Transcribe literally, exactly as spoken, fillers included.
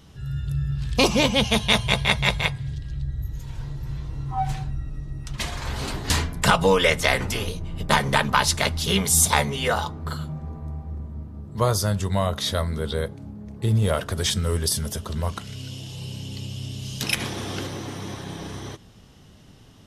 Kabul edendi. Benden başka kimsen yok. Bazen cuma akşamları en iyi arkadaşınla öylesine takılmak